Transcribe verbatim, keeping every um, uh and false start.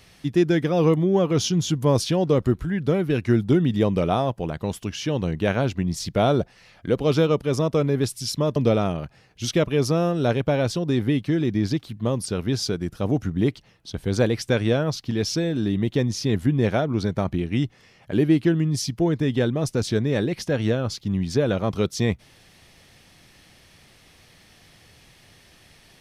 L'unité de Grand Remous a reçu une subvention d'un peu plus d'un virgule deux million de dollars pour la construction d'un garage municipal. Le projet représente un investissement de dollars. Jusqu'à présent, la réparation des véhicules et des équipements du service des travaux publics se faisait à l'extérieur, ce qui laissait les mécaniciens vulnérables aux intempéries. Les véhicules municipaux étaient également stationnés à l'extérieur, ce qui nuisait à leur entretien.